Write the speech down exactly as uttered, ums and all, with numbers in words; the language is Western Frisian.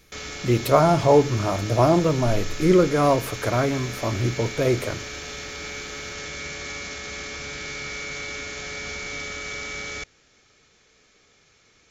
Dy twa holden har dwaande mei it illegaal ferkrijen fan hypoteken.